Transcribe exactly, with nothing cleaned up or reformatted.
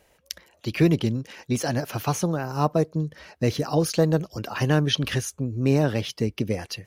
Die Königin ließ eine Verfassung erarbeiten, welche Ausländern und einheimischen Christen mehr Rechte gewährte.